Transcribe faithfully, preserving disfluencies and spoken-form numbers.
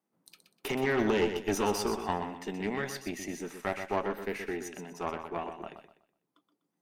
Kinnear Lake is also home to numerous species of freshwater fisheries and exotic wildlife.